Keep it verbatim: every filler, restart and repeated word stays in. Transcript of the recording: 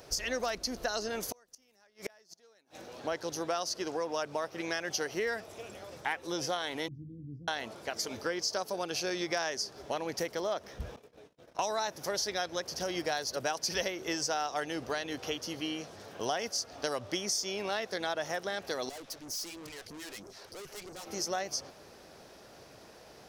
It's Interbike two thousand fourteen. How you guys doing? Michael Drabowski, the Worldwide Marketing Manager here at Lezyne. Engineer Design. Got some great stuff I want to show you guys. Why don't we take a look? All right, the first thing I'd like to tell you guys about today is uh, our new brand new K T V lights. They're a be seen light. They're not a headlamp. They're a light to be seen when you're commuting. Great thing about these lights,